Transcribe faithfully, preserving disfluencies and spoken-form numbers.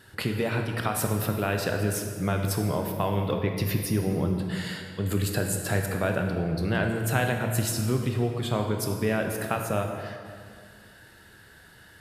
Okay, wer hat die krasseren Vergleiche, also jetzt mal bezogen auf Frauen und Objektifizierung und, und wirklich teils, teils Gewaltandrohungen. So, ne? Also eine Zeit lang hat sich so wirklich hochgeschaukelt, so wer ist krasser.